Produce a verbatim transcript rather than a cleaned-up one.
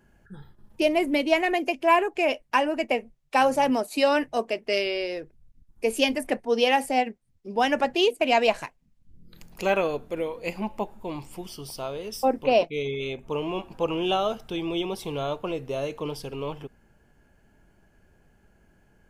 tienes medianamente claro que algo que te causa emoción o que te que sientes que pudiera ser bueno para ti sería viajar. Claro, pero es un poco confuso, ¿sabes? ¿Por qué? Porque por un, mo- por un lado estoy muy emocionado con la idea de conocer nuevos lugares.